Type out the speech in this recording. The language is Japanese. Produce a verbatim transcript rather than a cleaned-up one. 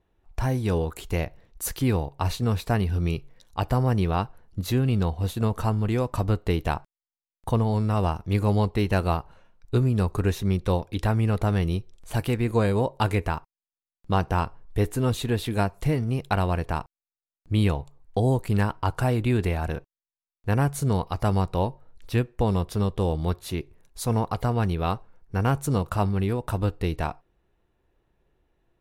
太陽を着て月を足の下に踏み、頭には十二の星の冠をかぶっていた。この女は身ごもっていたが、海の苦しみと痛みのために叫び声を上げた。また別の印が天に現れた。見よ、大きな赤い竜である。七つの頭と十本の角とを持ち、その頭には七つの冠をかぶっていた。